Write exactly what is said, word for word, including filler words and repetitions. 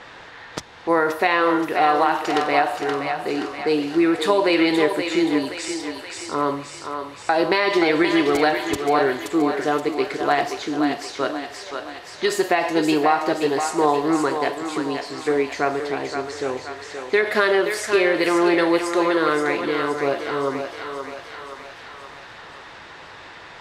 were found uh, locked in a bathroom. They, they, we were told they'd been in there for two weeks. Um, I imagine they originally were left with water and food because I don't think they could last two weeks. But just the fact of them being locked up in a small room like that for two weeks was very traumatizing. So they're kind of scared. They don't really know what's going on right now. But um,